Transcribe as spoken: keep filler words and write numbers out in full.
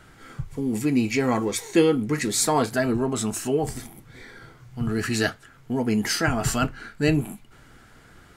Oh, Vinnie Gerard was third. Bridge of Sighs, David Robertson fourth. Wonder if he's a Robin Trower fan. Then